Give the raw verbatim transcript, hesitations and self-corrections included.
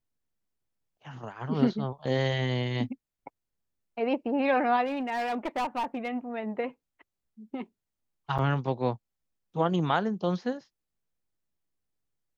Qué raro eso. Eh, Es difícil o no adivinar, aunque sea fácil en tu mente. a ver un poco. ¿Tu animal entonces?